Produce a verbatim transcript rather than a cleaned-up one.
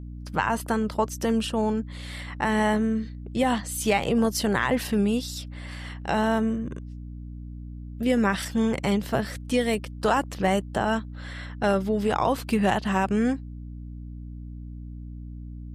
war es dann trotzdem schon ähm, ja sehr emotional für mich. Ähm, wir machen einfach direkt dort weiter, äh, wo wir aufgehört haben.